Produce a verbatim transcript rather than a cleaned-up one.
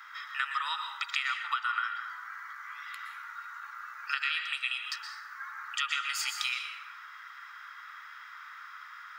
Number of picture आपको बताना है। लगाइए अपनी गणित जो भी आपने सीखी है।